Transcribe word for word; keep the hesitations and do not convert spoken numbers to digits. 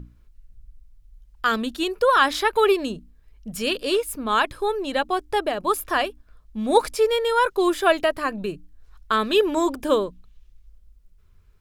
আমি কিন্তু আশা করিনি যে এই স্মার্ট হোম নিরাপত্তা ব্যবস্থায় মুখ চিনে নেওয়ার কৌশলটা থাকবে। আমি মুগ্ধ!